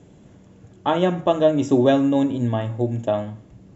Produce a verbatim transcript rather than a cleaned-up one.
Ayam Panggang is well known in my hometown